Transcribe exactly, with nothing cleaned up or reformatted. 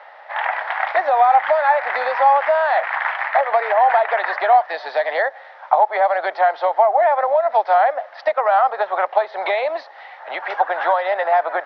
This is a lot of fun. I have to do this all the time. Everybody at home, I got to just get off this a second here. I hope you're having a good time so far. We're having a wonderful time. Stick around because we're going to play some games, and you people can join in and have a good